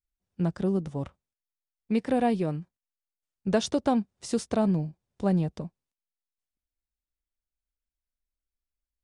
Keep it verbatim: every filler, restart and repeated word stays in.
Накрыло двор. Микрорайон. Да что там, всю страну, планету.